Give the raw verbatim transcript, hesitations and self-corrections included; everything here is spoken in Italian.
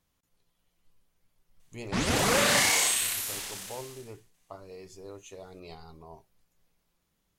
Viene chiamato i francobolli del paese oceaniano.